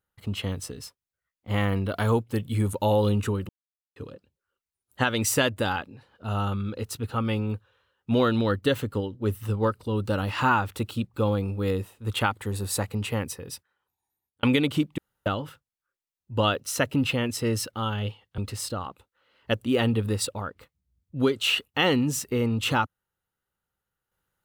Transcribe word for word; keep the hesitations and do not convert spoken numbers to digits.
second chances. And I hope that you've all enjoyed listening to it. Having said that, um, it's becoming more and more difficult with the workload that I have to keep going with the chapters of Second Chances. I'm going to keep doing it myself, but Second Chances I am to stop at the end of this arc, which ends in chapter